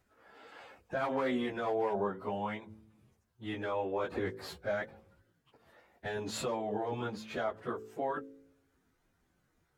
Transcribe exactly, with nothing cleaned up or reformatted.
That way you know where we're going, you know what to expect. And so Romans chapter four